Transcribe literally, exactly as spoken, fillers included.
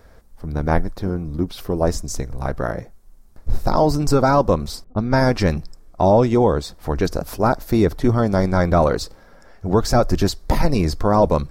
from the Magnatune Loops for Licensing library. Thousands of albums, imagine, all yours for just a flat fee of two hundred ninety-nine dollars. It works out to just pennies per album,